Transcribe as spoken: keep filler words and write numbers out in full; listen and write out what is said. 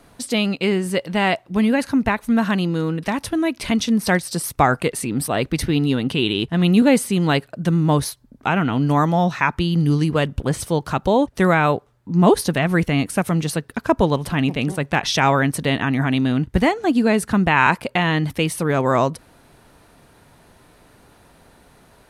interesting is that when you guys come back from the honeymoon, that's when like tension starts to spark, it seems like, between you and Katie. I mean, you guys seem like the most, I don't know, normal, happy, newlywed, blissful couple throughout most of everything, except from just like a couple little tiny things like that shower incident on your honeymoon. But then like you guys come back and face the real world.